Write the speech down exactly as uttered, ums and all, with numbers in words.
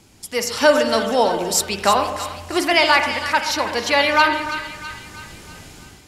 This hole in the wall you speak of, it was very likely to cut short the journey round.